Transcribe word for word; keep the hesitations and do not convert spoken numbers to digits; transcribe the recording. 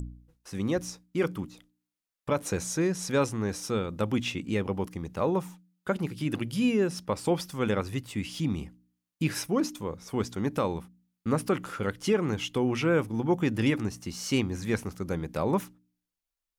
свинец и ртуть. Процессы, связанные с добычей и обработкой металлов, как никакие другие, способствовали развитию химии. Их свойства, свойства металлов, настолько характерны, что уже в глубокой древности семь известных тогда металлов